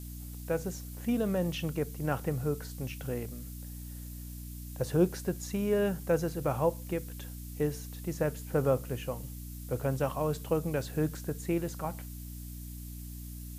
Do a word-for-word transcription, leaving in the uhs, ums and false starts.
dass es viele Menschen gibt, die nach dem Höchsten streben. Das höchste Ziel, das es überhaupt gibt, ist die Selbstverwirklichung. Wir können es auch ausdrücken, das höchste Ziel ist Gott.